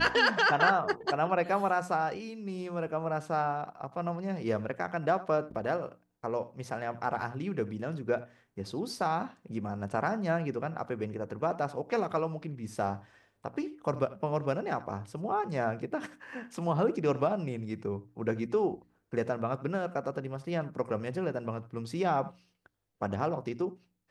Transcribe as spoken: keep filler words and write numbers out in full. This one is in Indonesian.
karena karena mereka merasa ini, mereka merasa apa namanya? Ya mereka akan dapat. Padahal kalau misalnya para ahli udah bilang juga ya susah, gimana caranya gitu kan? A P B N kita terbatas. Oke lah kalau mungkin bisa. Tapi korban pengorbanannya apa? Semuanya kita semua hal diorbanin gitu. Udah gitu kelihatan banget bener kata tadi Mas Rian, programnya aja kelihatan banget belum siap. Padahal waktu itu